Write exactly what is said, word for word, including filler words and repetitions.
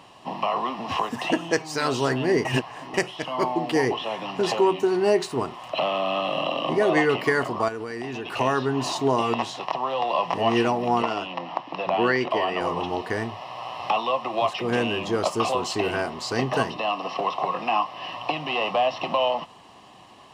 by rooting for a team. That sounds like me. So okay, let's go up to the next one. Uh, you got to be real careful, by the way. These are carbon slugs, and you don't want to break any of them, okay? I love to watch. Let's go ahead and adjust this one, see what happens. Same thing. Down to the fourth quarter. Now, N B A basketball.